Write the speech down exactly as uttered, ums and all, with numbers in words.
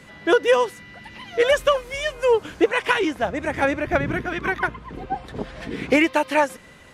Meu Deus! Eles estão vindo! Vem pra cá, Isa! Vem pra cá, vem pra cá, vem pra cá, vem pra cá! Ele tá trazendo...